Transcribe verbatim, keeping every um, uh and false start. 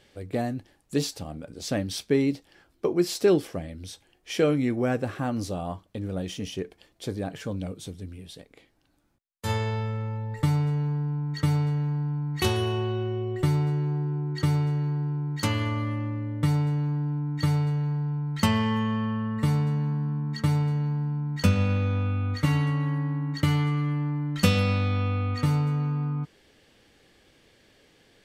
Again, this time at the same speed, but with still frames, showing you where the hands are in relationship to the actual notes of the music.